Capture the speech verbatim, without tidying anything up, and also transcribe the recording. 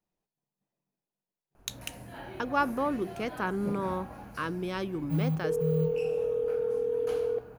Agbábọ́ọ̀lù kẹta na àmì ayò mẹ́ta.